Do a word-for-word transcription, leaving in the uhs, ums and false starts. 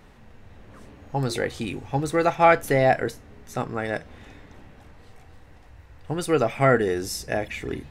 Home is right here. Home is where the heart's at, or something like that. Home is where the heart is, actually.